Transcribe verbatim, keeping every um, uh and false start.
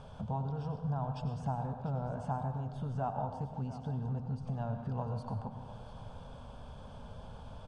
Podržu naučnu saradnicu za odsek u istoriji umetnosti na Filozofskom fakultetu.